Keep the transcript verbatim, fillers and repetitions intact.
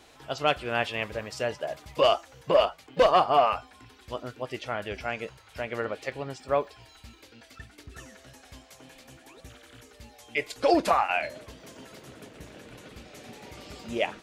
That's what I keep imagining every time he says that. Bah, bah, bah. What, what's he trying to do? Try and get, try and get rid of a tickle in his throat? It's go time! Yeah.